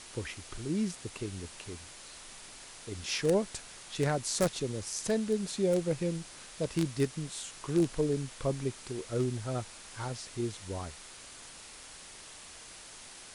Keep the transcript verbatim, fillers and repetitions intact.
for she pleased the King of Kings. In short, she had such an ascendancy over him that he didn't scruple in public to own her as his wife.